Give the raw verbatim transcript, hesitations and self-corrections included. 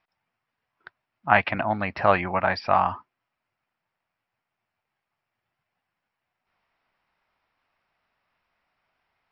I can only tell you what I saw.